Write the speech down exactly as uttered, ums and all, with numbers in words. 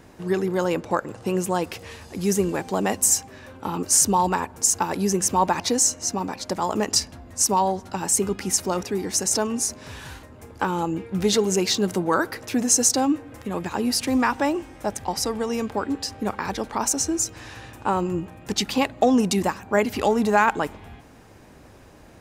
Really, really important. Things like using whip limits, um, small mats, uh, using small batches, small batch development, small uh, single piece flow through your systems, um, visualization of the work through the system, you know, value stream mapping, that's also really important, you know, agile processes. Um, but you can't only do that, right? If you only do that, like